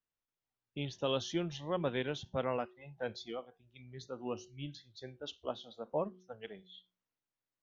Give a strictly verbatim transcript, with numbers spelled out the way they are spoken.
Instal·lacions ramaderes per a la cria intensiva que tinguin més de dues mil cinc-centes places de porcs d'engreix.